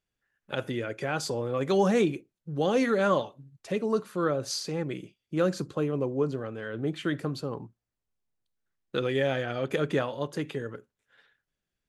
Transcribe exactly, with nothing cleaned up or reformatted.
at the uh, castle, and they're like, "Oh, hey, while you're out, take a look for uh, Sammy. He likes to play around the woods around there, and make sure he comes home." They're like, "Yeah, yeah, okay, okay, I'll, I'll take care of it."